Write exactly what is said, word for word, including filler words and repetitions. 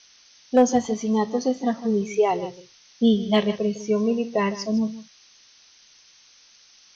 Los asesinatos extrajudiciales y la represión militar son